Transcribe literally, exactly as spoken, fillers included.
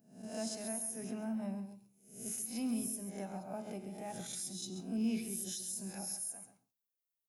Шараад Сулейман экстремизмтэй холбоотой гэж ойлгосон чинь хүний эрхийг зөрчсөн тооцсон.